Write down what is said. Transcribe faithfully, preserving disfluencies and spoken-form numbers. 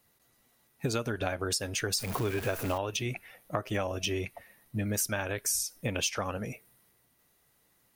His other diverse interests included ethnology, archaeology, numismatics, and astronomy.